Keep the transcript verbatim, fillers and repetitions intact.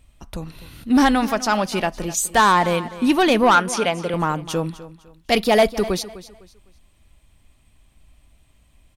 Ma non facciamoci rattristare, gli volevo anzi rendere omaggio. Per chi ha letto questo